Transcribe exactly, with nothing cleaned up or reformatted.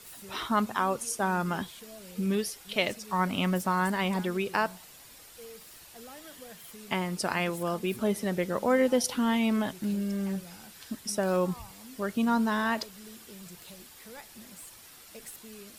pump out some mousse kits on Amazon. I had to re-up, and so I will be placing a bigger order this time. Mm, so working on that.